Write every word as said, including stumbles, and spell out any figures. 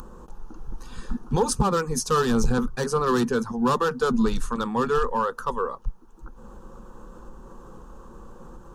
Most modern historians have exonerated Robert Dudley from a murder or a cover-up.